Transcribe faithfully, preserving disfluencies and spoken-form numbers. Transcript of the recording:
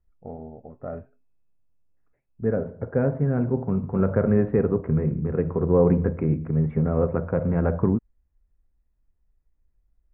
o, o tal. Verás, acá hacen algo con, con la carne de cerdo que me, me recordó ahorita que, que mencionabas la carne a la cruz.